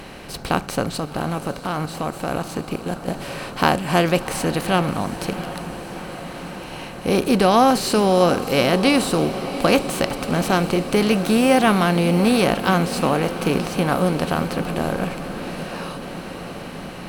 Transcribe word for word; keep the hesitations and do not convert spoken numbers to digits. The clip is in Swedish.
platsen så att han har fått ansvar för att se till att det, här, här växer det fram någonting. Idag så är det ju så på ett sätt, men samtidigt delegerar man ju ner ansvaret till sina underentreprenörer.